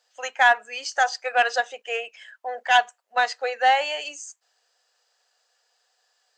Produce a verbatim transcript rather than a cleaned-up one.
explicado isto, acho que agora já fiquei um bocado mais com a ideia. Isso